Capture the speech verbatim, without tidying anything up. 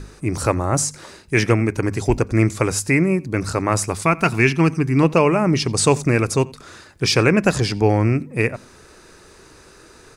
עם חמאס, יש גם את המתיחות הפנים פלסטינית בין חמאס לפתח, ויש גם את מדינות העולם, מי שבסוף נאלצות לשלם את החשבון.